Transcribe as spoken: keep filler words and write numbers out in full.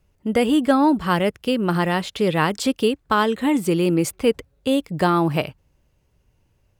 दहीगओं भारत के महाराष्ट्र राज्य के पालघर ज़िले में स्थित एक गाँव है।